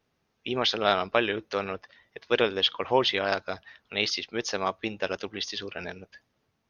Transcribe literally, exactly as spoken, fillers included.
Viimasel ajal on palju juttu olnud, et võrreldes kolhoosi ajaga on Eestis metsamaa pindala tublisti suurenenud.